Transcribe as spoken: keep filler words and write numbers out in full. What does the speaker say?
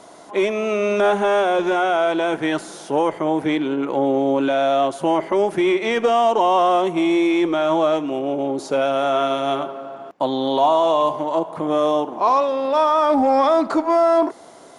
إن هذا لفي الصحف الأولى صحف إبراهيم وموسى. الله أكبر الله أكبر.